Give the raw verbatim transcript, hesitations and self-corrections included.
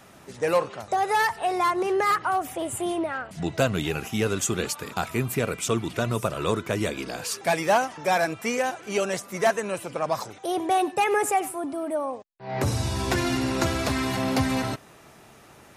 De Lorca. Todo en la misma oficina. Butano y Energía del Sureste. Agencia Repsol Butano para Lorca y Águilas. Calidad, garantía y honestidad en nuestro trabajo. Inventemos el futuro.